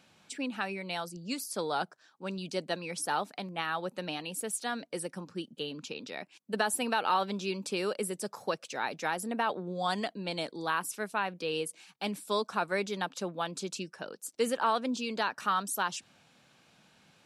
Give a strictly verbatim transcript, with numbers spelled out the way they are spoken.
between how your nails used to look when you did them yourself and now with the Mani system is a complete game changer. The best thing about Olive and June too is it's a quick dry. Dries in about one minute, lasts for five days, and full coverage in up to one to two coats. Visit olive and june dot com slash